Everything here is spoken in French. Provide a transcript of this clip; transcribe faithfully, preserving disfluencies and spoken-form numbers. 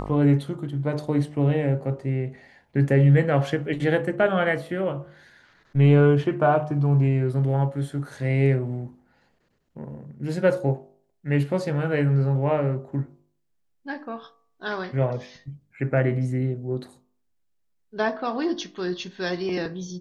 explorer des trucs que tu peux pas trop explorer euh, quand tu es de taille humaine. Alors, je sais, pas- je dirais peut-être pas dans la nature, mais euh, je sais pas, peut-être dans des endroits un peu secrets ou euh, je sais pas trop. Mais je pense qu'il y a moyen d'aller dans des endroits euh, cool, D'accord. Ah ouais. genre je, je sais pas à l'Élysée ou autre. D'accord, oui, tu peux, tu peux aller euh, visiter.